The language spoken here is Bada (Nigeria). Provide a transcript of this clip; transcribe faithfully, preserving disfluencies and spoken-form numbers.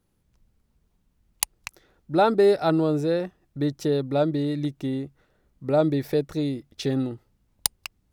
Blambe anuanzɛ, becɛ blambe like, blambe fɛtri cɛnu.